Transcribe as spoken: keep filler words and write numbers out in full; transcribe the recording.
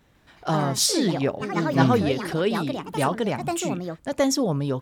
呃室友，然后也可以聊个两句。那但是我们有